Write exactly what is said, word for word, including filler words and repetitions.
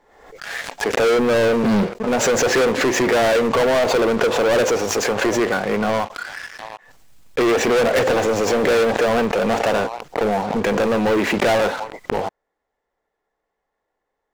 Si está viendo un, mm. una sensación física incómoda, solamente observar esa sensación física y no y decir, bueno, esta es la sensación que hay en este momento, no estar como intentando modificar